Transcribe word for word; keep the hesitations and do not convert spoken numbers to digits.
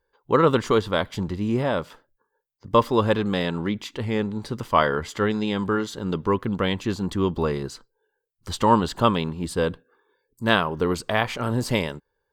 What other choice of action did he have? The buffalo-headed man reached a hand into the fire, stirring the embers and the broken branches into a blaze. "The storm is coming," he said. Now there was ash on his hand.